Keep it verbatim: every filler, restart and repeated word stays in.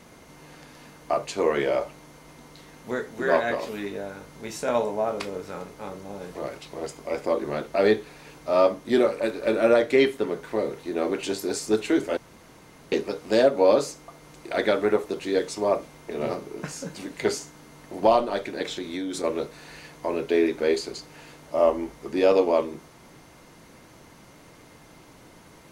Arturia. We're we're actually uh, we sell a lot of those on online. Right. Well, I, th I thought you might. I mean, um, you know, and, and, and I gave them a quote. You know, which is this is the truth. I, there was, I got rid of the G X one. You know, it's because one I can actually use on a on a daily basis. Um, the other one